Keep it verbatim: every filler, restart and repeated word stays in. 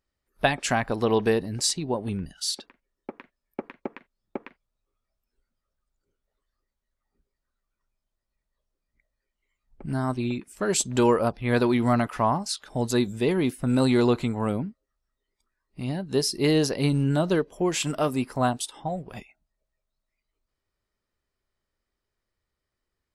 backtrack a little bit and see what we missed. Now the first door up here that we run across holds a very familiar looking room. And this is another portion of the collapsed hallway.